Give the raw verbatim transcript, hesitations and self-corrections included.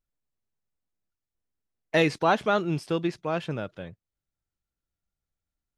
Hey, Splash Mountain still be splashing that thing.